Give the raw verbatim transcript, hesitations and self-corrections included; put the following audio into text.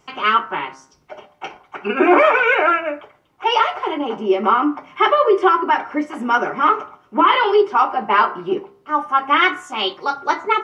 outburst. Hey, I got an idea, Mom. How about we talk about Chris's mother, huh? Why don't we talk about you? Oh, for God's sake, look, let's not